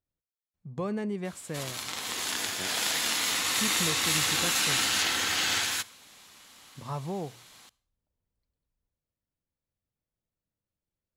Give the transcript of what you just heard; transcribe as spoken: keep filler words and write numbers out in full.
Bon anniversaire. Toutes mes félicitations. Bravo.